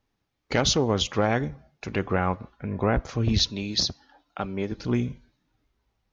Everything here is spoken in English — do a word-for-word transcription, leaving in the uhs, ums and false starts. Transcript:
Castle was dragged to the ground and grabbed for his knees immediately.